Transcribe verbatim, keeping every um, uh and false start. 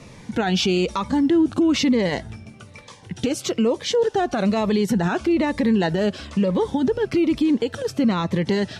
ප්‍රංශයේ අඛණ්ඩ උද්ඝෝෂණ. ටෙස්ට් ලෝක ශූරතා තරඟාවලිය සඳහා ක්‍රීඩා කරන ලද ලොව හොඳම ක්‍රීඩකීන් එකොළොස් දෙනා අතරට